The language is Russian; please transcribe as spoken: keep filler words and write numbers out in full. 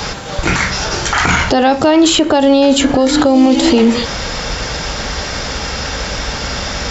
тараканище корнея чуковского мультфильм